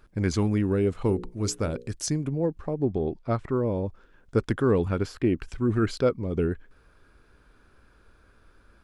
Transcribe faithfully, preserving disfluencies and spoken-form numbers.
and his only ray of hope was that it seemed more probable, after all, that the girl had escaped through her stepmother